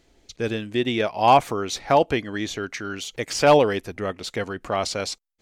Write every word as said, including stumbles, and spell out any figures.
that NVIDIA offers helping researchers accelerate the drug discovery process.